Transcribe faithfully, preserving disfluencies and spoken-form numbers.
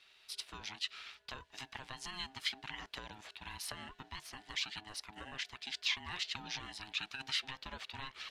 stworzyć, to wyprowadzenie defibrylatorów, które są obecne w naszych jednostkach, bo masz takich trzynaście urządzeń, czyli tych defibrylatorów, które